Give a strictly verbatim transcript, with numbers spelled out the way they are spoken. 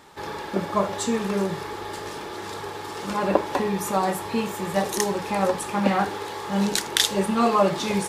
We've got two little Madaku sized pieces. That's all the carrots come out, and there's not a lot of juice